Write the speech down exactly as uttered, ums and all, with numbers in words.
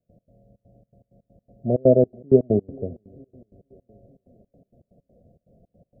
Моя Россия музыка.